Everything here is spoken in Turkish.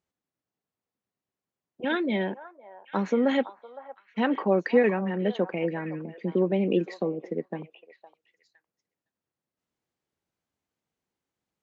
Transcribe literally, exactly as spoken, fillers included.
Yani, aslında hep hem korkuyorum hem de çok heyecanlıyım. Çünkü bu benim ilk solo trip'im.